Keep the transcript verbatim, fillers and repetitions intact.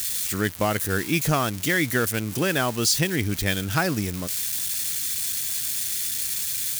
Rick Boddicker, Econ, Gary Gerfin, Glenn Albus, Henry Hutanen, Hi Lee and Monk.